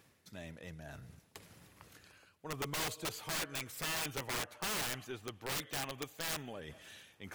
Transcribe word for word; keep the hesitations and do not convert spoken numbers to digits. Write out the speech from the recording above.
In Jesus' name, amen. One of the most disheartening signs of our times is the breakdown of the family,